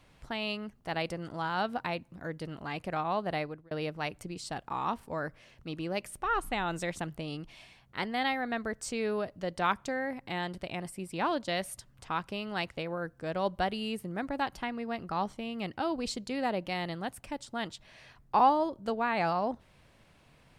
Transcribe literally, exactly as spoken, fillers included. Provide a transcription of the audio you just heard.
playing that I didn't love I or didn't like at all that I would really have liked to be shut off, or maybe like spa sounds or something. And then I remember too the doctor and the anesthesiologist talking like they were good old buddies. And remember that time we went golfing and oh, we should do that again and let's catch lunch. All the while